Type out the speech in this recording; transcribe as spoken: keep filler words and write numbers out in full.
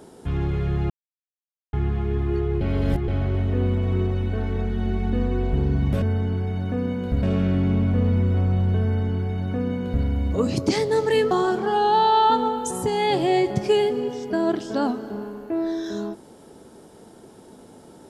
Үйтэй намрын бороо сэтгэл дорлоо